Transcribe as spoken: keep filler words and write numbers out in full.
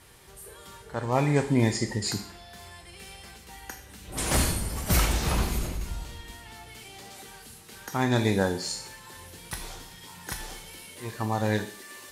करवा ली अपनी ऐसी तैसी। फाइनली गाइस एक हमारा